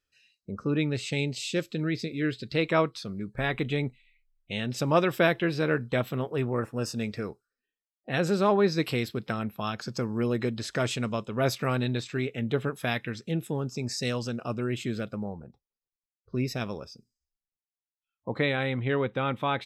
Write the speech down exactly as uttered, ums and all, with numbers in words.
including the chain's shift in recent years to takeout, some new packaging, and some other factors that are definitely worth listening to. As is always the case with Don Fox, it's a really good discussion about the restaurant industry and different factors influencing sales and other issues at the moment. Please have a listen. Okay, I am here with Don Fox,